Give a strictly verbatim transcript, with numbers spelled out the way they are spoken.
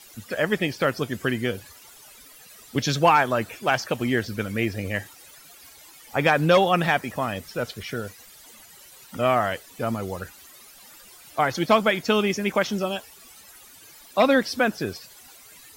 everything starts looking pretty good. Which is why, like, last couple years have been amazing here. I got no unhappy clients, that's for sure. All right, got my water. All right, so we talked about utilities. Any questions on it? Other expenses.